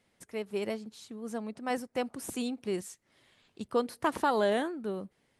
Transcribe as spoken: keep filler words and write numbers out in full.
escrever, a gente usa muito mais o tempo simples. E quando tu tá falando,